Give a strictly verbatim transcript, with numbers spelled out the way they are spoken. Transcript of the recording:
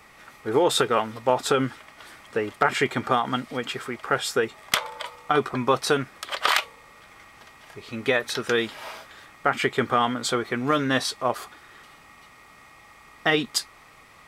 We've also got on the bottom the battery compartment, which if we press the open button we can get to the battery compartment, so we can run this off eight